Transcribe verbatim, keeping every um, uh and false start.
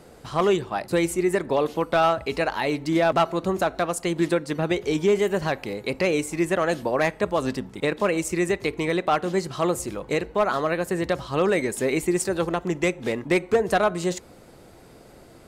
ভালোই হয়। তো এই সিরিজের গল্পটা, এটার আইডিয়া বা প্রথম চারটা পাঁচটা এপিসোড যেভাবে এগিয়ে যেতে থাকে, এটা এই সিরিজের অনেক বড় একটা পজিটিভ দিক। এরপর এই সিরিজের টেকনিক্যালি পার্টও বেশ ভালো ছিল। এরপর আমার কাছে যেটা ভালো লেগেছে, এই সিরিজটা যখন আপনি দেখবেন দেখবেন যারা বিশেষ